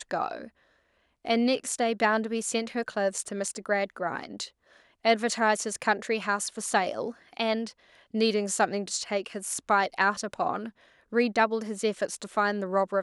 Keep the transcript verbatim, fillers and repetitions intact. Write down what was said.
go. And next day Bounderby sent her clothes to Mister Gradgrind, advertised his country house for sale, and, needing something to take his spite out upon, redoubled his efforts to find the robber